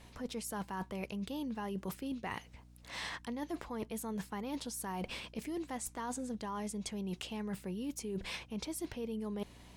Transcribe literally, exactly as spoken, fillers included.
Put yourself out there and gain valuable feedback. Another point is on the financial side. If you invest thousands of dollars into a new camera for YouTube, anticipating you'll make